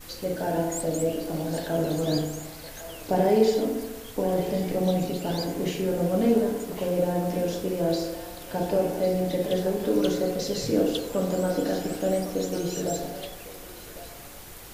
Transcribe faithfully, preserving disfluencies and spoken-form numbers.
de cara a acceder ao mercado laboral. Para iso, o Centro Municipal de Cuxío Novoneira acollerá entre os días catorce e vinte e tres de outubro sete sesións con temáticas diferentes dirixidas